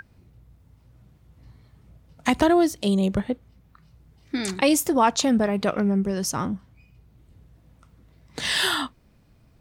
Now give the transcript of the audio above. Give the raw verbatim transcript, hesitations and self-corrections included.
I thought it was A Neighborhood. Hmm. I used to watch him, but I don't remember the song.